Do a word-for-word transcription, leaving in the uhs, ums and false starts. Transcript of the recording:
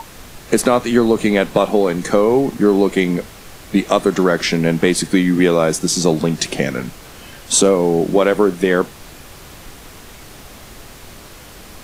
It's not that you're looking at Butthole and Co. You're looking the other direction, and basically you realize this is a linked canon. So whatever their